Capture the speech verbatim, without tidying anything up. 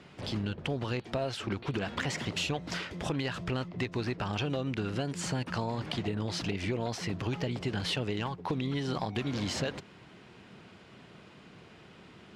qu'il ne tomberait pas sous le coup de la prescription. Première plainte déposée par un jeune homme de vingt-cinq ans qui dénonce les violences et brutalités d'un surveillant commises en deux mille dix-sept.